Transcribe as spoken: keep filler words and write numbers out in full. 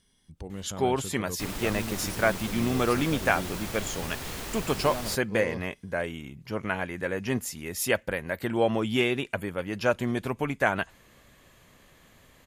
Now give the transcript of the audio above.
scorsi, ma si ritiene che si tratti di un numero limitato di persone. Tutto ciò sebbene dai giornali e dalle agenzie si apprenda che l'uomo ieri aveva viaggiato in metropolitana